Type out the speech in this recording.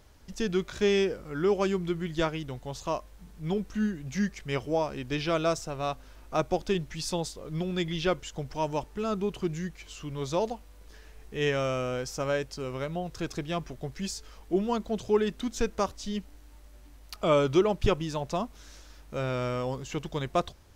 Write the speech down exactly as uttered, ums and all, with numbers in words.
de créer le royaume de Bulgarie, donc on sera non plus duc mais roi, et déjà là ça va apporter une puissance non négligeable puisqu'on pourra avoir plein d'autres ducs sous nos ordres, et euh, ça va être vraiment très très bien pour qu'on puisse au moins contrôler toute cette partie euh, de l'Empire byzantin, euh, surtout qu'on n'est pas trop